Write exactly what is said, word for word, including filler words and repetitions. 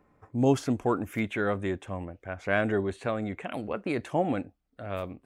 most important feature of the atonement. Pastor Andrew was telling you kind of what the atonement um,